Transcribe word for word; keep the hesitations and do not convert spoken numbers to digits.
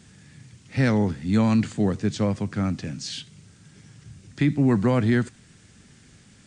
Hell yawned forth its awful contents. People were brought here